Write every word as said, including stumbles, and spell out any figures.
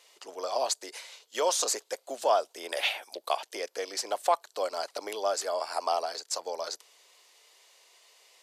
yhdeksänkymmentäluvulle asti, jossa sitten kuvailtiin muka tieteellisinä faktoina, että millaisia on hämäläiset, savolaiset,